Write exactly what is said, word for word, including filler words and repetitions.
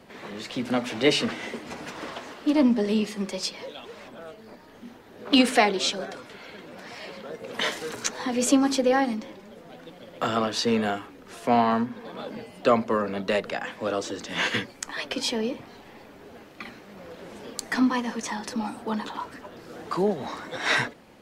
You're just keeping up tradition. You didn't believe them, did you? You fairly showed them. Have you seen much of the island? Well, I've seen a farm, a dumper, and a dead guy. What else is there? I could show you. Come by the hotel tomorrow at one o'clock. Cool.